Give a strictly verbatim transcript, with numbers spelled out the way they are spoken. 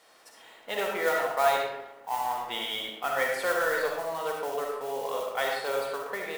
And over here on the right, on the Unraid server, is a whole other folder full of I S Os for previous